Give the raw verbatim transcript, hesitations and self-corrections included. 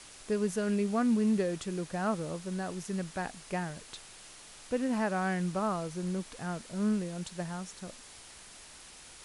There was only one window to look out of, and that was in a back garret, but it had iron bars and looked out only onto the housetop.